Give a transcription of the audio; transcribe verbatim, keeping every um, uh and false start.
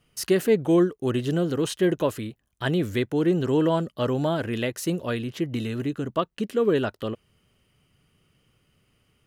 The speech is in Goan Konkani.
Nescafe gold original roasted coffee आनी वेपोरिन roll on aroma relaxing ऑयलीची delivery करपाक कितलो वेळ लागतलो ?